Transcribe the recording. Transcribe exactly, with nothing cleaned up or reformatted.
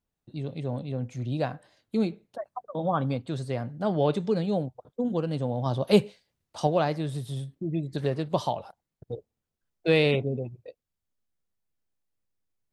一种一种一种距离感。因为在他们的文化里面就是这样，那我就不能用中国的那种文化说，哎，跑过来就是就是就就对不对？这不好了。对对对对对。